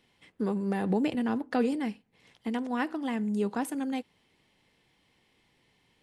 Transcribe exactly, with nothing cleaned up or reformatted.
mà, mà bố mẹ nó nói một câu như thế này là năm ngoái con làm nhiều quá, sang năm nay